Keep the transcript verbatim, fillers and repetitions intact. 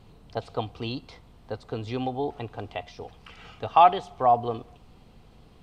that's complete, that's consumable, and contextual. The hardest problem